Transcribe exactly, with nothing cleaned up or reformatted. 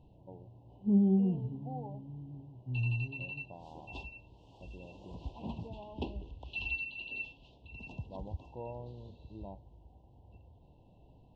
Ibu. Vamos con la